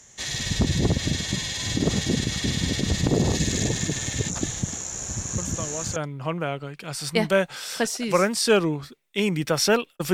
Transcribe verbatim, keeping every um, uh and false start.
Kunstner jo også er en håndværker, ikke? Altså sådan, ja, hvad, hvordan ser du egentlig dig selv?